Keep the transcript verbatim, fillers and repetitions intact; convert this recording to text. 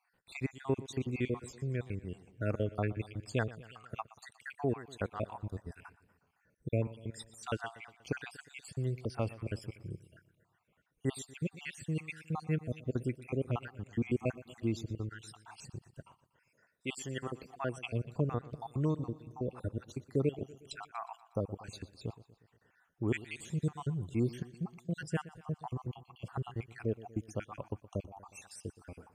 길이요 진리요 생명이니 나로 말미암지 않고 지키고 올 자가 없느니라. 요한복음 십사 장 육 절에서 예수님께서 하신 말씀입니다. 예수님은 예수님이 하나님 아버지께로 가는 유일한 길이심을 말씀하십니다. 예수님은 통하지 않고는 어느 누구도 아버지께로 올 자가 없다고 하셨죠. 왜 예수님은 예수님을 통하지 않고는 어느 누구도 하나님께로 올 자가 없다고 하셨을까요?